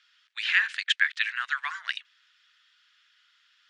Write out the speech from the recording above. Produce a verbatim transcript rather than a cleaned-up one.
We half expected another volley.